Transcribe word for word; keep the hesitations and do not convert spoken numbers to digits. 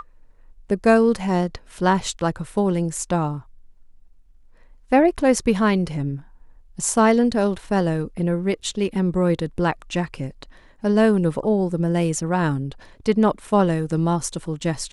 The gold head flashed like a falling star. Very close behind him, a silent old fellow in a richly embroidered black jacket, alone of all the Malays around, did not follow the masterful gesture.